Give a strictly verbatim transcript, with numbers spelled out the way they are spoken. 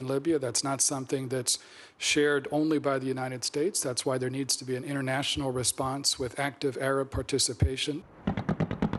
Libya. That's not something that's shared only by the United States. That's why there needs to be an international response with active Arab participation.